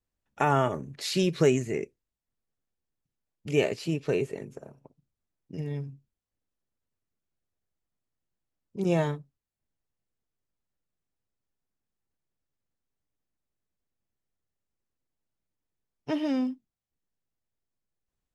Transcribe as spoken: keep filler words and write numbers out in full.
Um, she plays it. Yeah, she plays Enzo. Mm, yeah. Hmm.